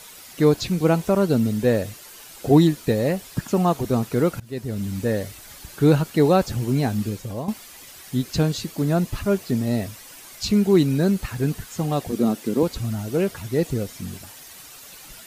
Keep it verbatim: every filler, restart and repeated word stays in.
학교 친구랑 떨어졌는데 고일 때 특성화 고등학교를 가게 되었는데 그 학교가 적응이 안 돼서 이천십구 년 팔월쯤에 친구 있는 다른 특성화 고등학교로 전학을 가게 되었습니다.